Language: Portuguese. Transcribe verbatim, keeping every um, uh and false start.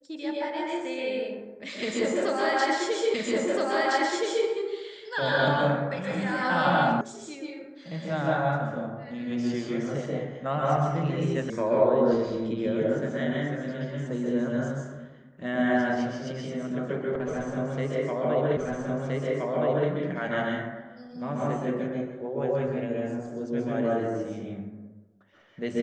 queria aparecer. Sou blush. Sou blush. Não, peguei a Ah, investiu. exato. Investir em você. Nossa, que delícia. Escola de criança, né? Principalmente com seis anos. É, a gente tinha assim, outra preocupação com ser escola e preocupação ser escola e brincar, né? Nossa, eu Uhum. tenho boas lembranças, boas memórias desse, desse